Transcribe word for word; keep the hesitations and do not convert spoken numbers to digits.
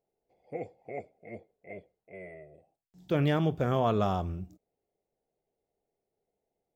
Torniamo però alla